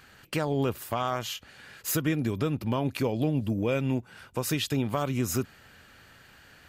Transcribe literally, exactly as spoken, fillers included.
que ela faz, sabendo eu de antemão que ao longo do ano vocês têm várias